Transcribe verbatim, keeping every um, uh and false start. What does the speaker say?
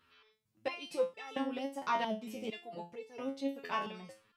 በኢትዮጵያ ለሁለት አዳዲስ የቴሌኮም ኦፕሬተሮች ፍቃድ ለመስጠት